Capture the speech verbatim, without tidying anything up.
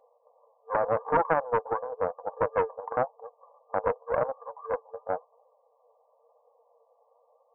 Meine vorherige Kollegin, Professor Kranken, hat dazu eine Flugschrift verfasst.